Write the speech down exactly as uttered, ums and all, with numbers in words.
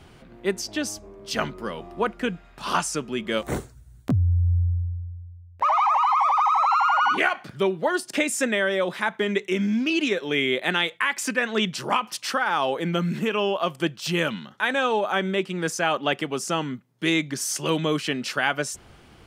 It's just jump rope. What could possibly go? Yep, the worst case scenario happened immediately, and I accidentally dropped Trow in the middle of the gym. I know I'm making this out like it was some big slow motion travesty.